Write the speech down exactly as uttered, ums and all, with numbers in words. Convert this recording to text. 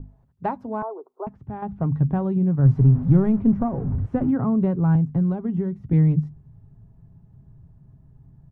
That's why with FlexPath from Capella University, you're in control. Set your own deadlines and leverage your experience